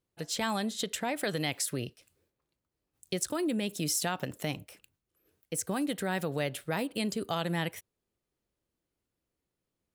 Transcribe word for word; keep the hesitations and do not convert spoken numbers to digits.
a challenge to try for the next week. It's going to make you stop and think. It's going to drive a wedge right into automatic